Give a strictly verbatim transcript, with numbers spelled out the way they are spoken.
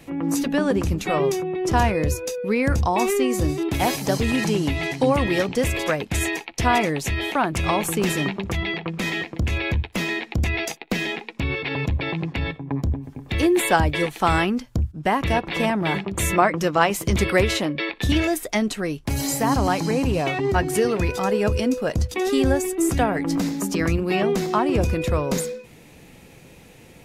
stability control, tires, rear all-season, F W D, four-wheel disc brakes, tires, front all-season. Inside you'll find backup camera, smart device integration, keyless entry, satellite radio, auxiliary audio input, keyless start, steering wheel audio controls,